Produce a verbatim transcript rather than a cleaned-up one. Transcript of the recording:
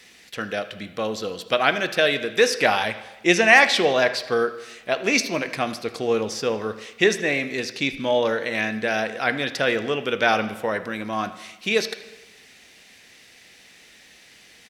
turned out to be bozos. But I'm going to tell you that this guy is an actual expert, at least when it comes to colloidal silver. His name is Keith Moeller, and uh, I'm going to tell you a little bit about him before I bring him on. He is